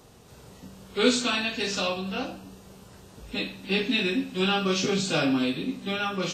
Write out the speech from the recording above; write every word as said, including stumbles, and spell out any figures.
Öz kaynak hesabında hep, hep ne dedik? Dönem başı öz sermaye dedik. Dönem başı